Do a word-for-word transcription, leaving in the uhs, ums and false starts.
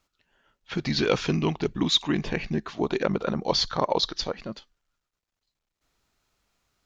Für diese Erfindung der Bluescreen-Technik wurde er mit einem Oscar ausgezeichnet.